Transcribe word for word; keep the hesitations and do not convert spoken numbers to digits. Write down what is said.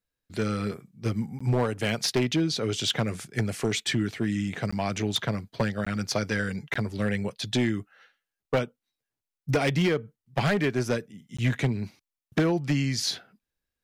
the the more advanced stages. I was just kind of in the first two or three kind of modules, kind of playing around inside there and kind of learning what to do. But the idea behind it is that you can build these